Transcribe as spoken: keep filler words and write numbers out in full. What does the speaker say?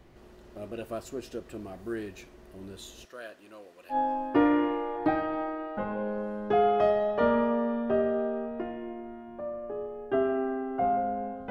Uh, but if I switched up to my bridge on this Strat, you know what would happen.